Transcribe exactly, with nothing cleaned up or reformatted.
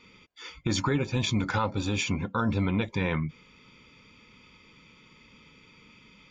His great attention to composition earned him a nickname.